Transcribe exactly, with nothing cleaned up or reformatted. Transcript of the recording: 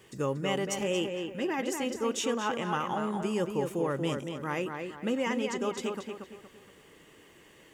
to go meditate. Maybe I just need to go chill out in my own vehicle for a minute, right? Maybe I need to go take a